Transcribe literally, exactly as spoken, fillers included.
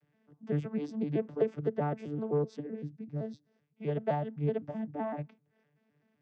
There's a reason he didn't play for the Dodgers in the World Series because he had a bad, he had a bad back.